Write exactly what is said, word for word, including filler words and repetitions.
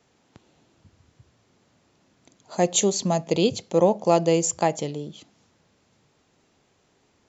хочу смотреть про кладоискателей